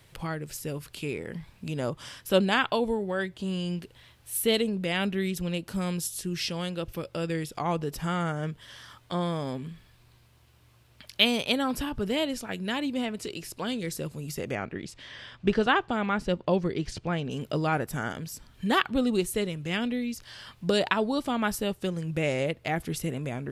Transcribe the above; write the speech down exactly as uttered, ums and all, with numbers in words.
part of self-care, you know. So not overworking, setting boundaries when it comes to showing up for others all the time. Um, and, and on top of that, it's like not even having to explain yourself when you set boundaries, because I find myself over explaining a lot of times, not really with setting boundaries, but I will find myself feeling bad after setting boundaries.